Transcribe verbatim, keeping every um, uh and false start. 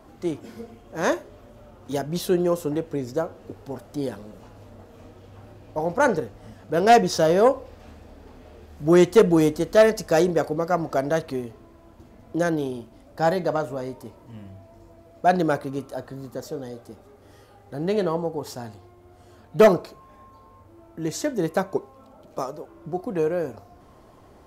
T. Hein? Il y a bisogno sont des présidents au porté. Vous comprenez? Benga bisayo boyete boyete talent kaimbi akomaka mukanda que nani Karega bazwa été. Bande ma accréditation a été. Ndenge na omoko sali. Donc le chef de l'État, pardon, beaucoup d'erreurs.